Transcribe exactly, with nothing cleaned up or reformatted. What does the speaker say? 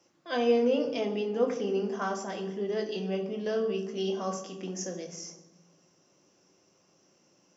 Ironing and window cleaning tasks are included in regular weekly housekeeping service.